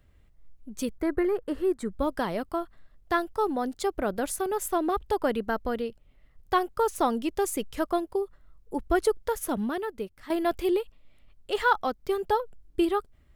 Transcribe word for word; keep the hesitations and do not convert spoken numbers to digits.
ଯେତେବେଳେ ଏହି ଯୁବ ଗାୟକ ତାଙ୍କ ମଞ୍ଚ ପ୍ରଦର୍ଶନ ସମାପ୍ତ କରିବା ପରେ ତାଙ୍କ ସଙ୍ଗୀତ ଶିକ୍ଷକଙ୍କୁ ଉପଯୁକ୍ତ ସମ୍ମାନ ଦେଖାଇନଥିଲେ, ଏହା ଅତ୍ୟନ୍ତ ବିରକ୍